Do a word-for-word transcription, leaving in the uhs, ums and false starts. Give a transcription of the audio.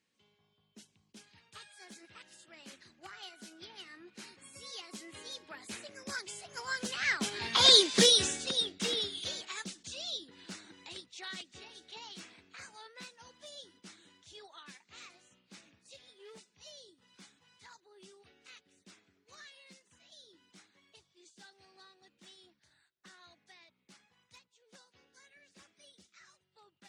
X as in X-ray, Y as in yam, Z as in zebra. Sing along, sing along now. A, B, C, D, E, F, G, H, I, J, K, L, M, N, O, P, Q, R, S, T, U, V, W, X, Y, and Z. If you sung along with me, I'll bet that you know the letters of the alphabet.